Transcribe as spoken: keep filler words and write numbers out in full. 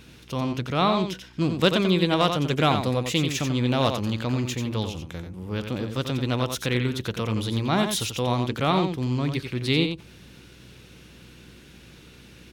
то андеграунд, ну, в этом не виноват андеграунд, он вообще ни в чем не виноват, он никому ничего не должен. Как бы. В этом, в этом виноваты скорее люди, которым занимаются, что андеграунд у многих людей